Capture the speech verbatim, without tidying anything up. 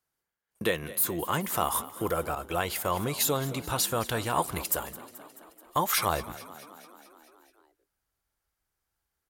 Denn zu einfach oder gar gleichförmig sollen die Passwörter ja auch nicht sein. Aufschreiben.